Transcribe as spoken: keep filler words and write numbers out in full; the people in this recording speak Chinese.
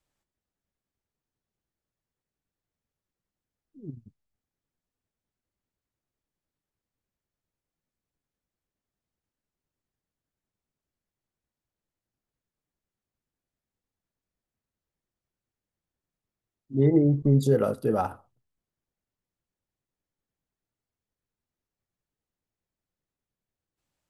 淋漓尽致了，对吧？